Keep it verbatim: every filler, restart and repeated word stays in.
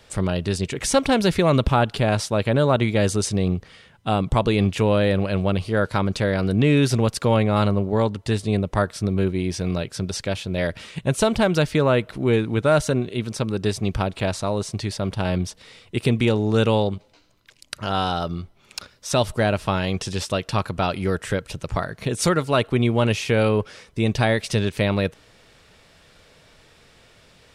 for my Disney trip. Sometimes I feel on the podcast, like I know a lot of you guys listening um, probably enjoy and, and want to hear our commentary on the news and what's going on in the world of Disney and the parks and the movies and like some discussion there. And sometimes I feel like with, with us and even some of the Disney podcasts I'll listen to sometimes, it can be a little um, self-gratifying to just like talk about your trip to the park. It's sort of like when you want to show the entire extended family at